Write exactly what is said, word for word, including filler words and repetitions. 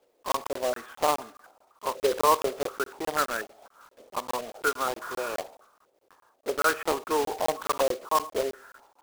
unto thy Son, of the daughters of the Canaanites, among whom I dwell. That I shall go unto my country,